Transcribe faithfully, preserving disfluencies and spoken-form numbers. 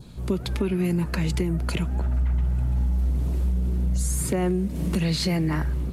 Podporuje na každém kroku. Jsem držena.